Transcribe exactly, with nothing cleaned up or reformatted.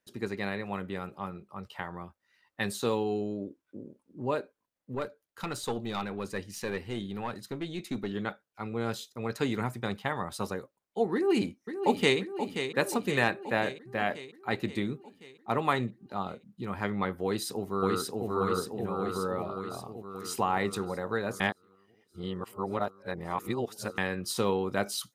because again, I didn't want to be on on on camera. And so what what kind of sold me on it was that he said that, hey, you know what, it's gonna be YouTube, but you're not. I'm gonna I'm gonna tell you, you don't have to be on camera. So I was like, oh, really? Really? Okay, really? okay. That's something okay, that okay, that okay, that okay, I could do. Okay. I don't mind, uh, you know, having my voice over voice over, voice you know, over, over, uh, over slides or whatever. That's for what I now feel. And so that's